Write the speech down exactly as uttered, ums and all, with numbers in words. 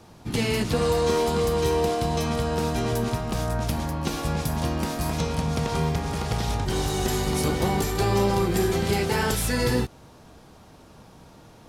そっと抜け出す